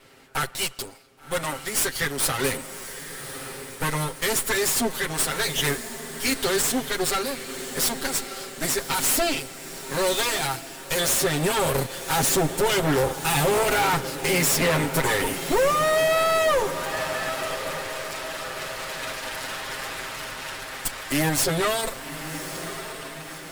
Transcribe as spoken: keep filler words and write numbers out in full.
a Quito. Bueno, dice Jerusalén, pero este es su Jerusalén. Quito es su Jerusalén, es su casa. Dice, así rodea el Señor a su pueblo ahora y siempre. ¡Uh! Y el Señor